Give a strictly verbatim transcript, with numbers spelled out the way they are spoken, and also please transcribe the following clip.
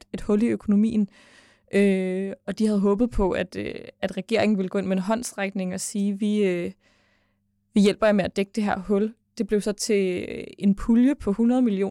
et hul i økonomien. Øh, og de havde håbet på, at, øh, at regeringen ville gå ind med en håndsrækning og sige, vi, øh, vi hjælper jer med at dække det her hul. Det blev så til en pulje på hundrede